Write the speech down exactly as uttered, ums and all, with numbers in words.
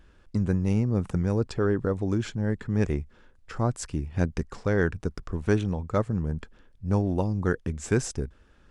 In the name of the Military Revolutionary Committee, Trotsky had declared that the provisional government no longer existed.